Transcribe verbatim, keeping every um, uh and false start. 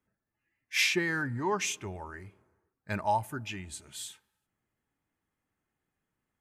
Share your story and offer Jesus.